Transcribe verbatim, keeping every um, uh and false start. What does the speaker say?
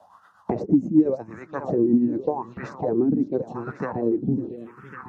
Pestizida bat debekatzen denerako beste hamarrek hartzen dute haren lekua.